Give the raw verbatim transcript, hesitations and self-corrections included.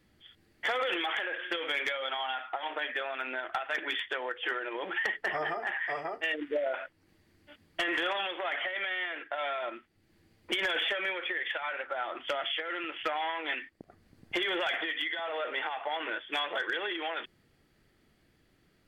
COVID might have still been going on. I don't think Dylan and them, I think we still were touring a little bit. Uh-huh, uh-huh. And, uh, and Dylan was like, hey, man, um, you know, show me what you're excited about. And so I showed him the song, and he was like, dude, you got to let me hop on this. And I was like, really? You want to?